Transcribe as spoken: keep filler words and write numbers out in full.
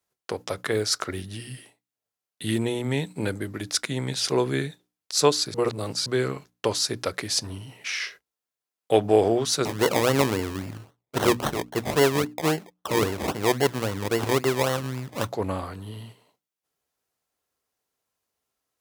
to také sklidí. Jinými nebiblickými slovy, co si byl, to si taky sníš. O Bohu se zde ale nemluví. Řeč je o člověku a jeho svobodném rozhodování a konání.